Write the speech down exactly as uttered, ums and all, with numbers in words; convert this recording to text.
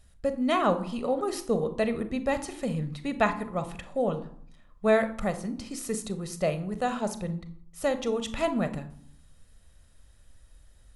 But now he almost thought that it would be better for him to be back at Rufford Hall, where at present his sister was staying with her husband, Sir George Penwether.